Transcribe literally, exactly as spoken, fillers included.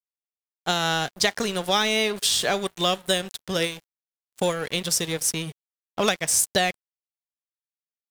uh, Jacqueline Ovalle, which I would love them to play for Angel City F C. I would like a stack